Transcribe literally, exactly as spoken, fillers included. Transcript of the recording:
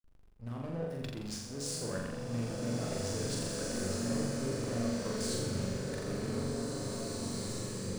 Nominal entities of this sort may or may not exist, but there is no good ground for assuming that they do.